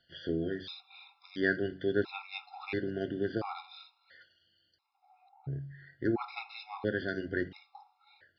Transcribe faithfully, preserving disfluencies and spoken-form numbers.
pessoas que andam todas a correr uma ou duas horas. Eu agora já não pratico,